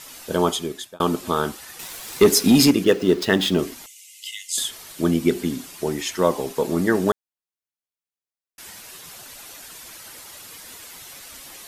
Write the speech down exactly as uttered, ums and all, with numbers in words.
that I want you to expound upon. It's easy to get the attention of kids when you get beat or you struggle, but when you're winning,